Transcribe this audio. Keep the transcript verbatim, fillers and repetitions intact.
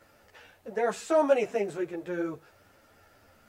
There are so many things we can do.